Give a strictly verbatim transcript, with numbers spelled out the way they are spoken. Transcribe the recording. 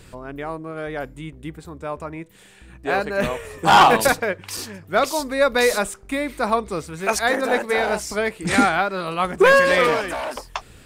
En die andere, ja, die, die persoon telt dan niet. Die en, uh, wow. Welkom weer bij Escape the Hunters. We zijn Escape eindelijk weer eens terug. Ja, hè, dat is een lange tijd geleden.